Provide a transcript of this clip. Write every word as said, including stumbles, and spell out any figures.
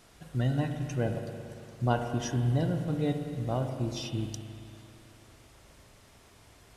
A man likes to travel, but he should never forget about his sheep.